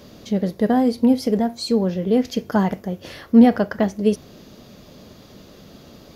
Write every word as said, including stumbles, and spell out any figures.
Я разбираюсь, мне всегда все же легче картой. У меня как раз двести